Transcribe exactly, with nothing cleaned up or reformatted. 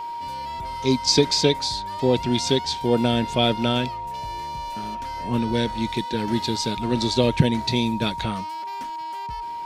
eight six six, four three six, four nine five nine. Uh, on the web, you could uh, reach us at Lorenzo's Dog Training Team dot com.